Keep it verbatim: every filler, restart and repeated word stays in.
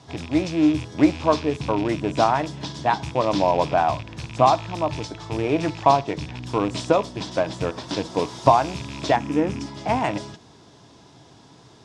can reuse, repurpose, or redesign. That's what I'm all about. So I've come up with a creative project for a soap dispenser that's both fun, decorative, and